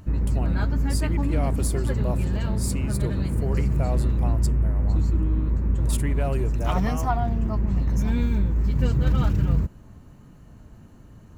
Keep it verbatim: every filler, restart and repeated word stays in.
twenty, C B P officers in Buffalo seized over forty thousand pounds of marijuana. The street value of that amount...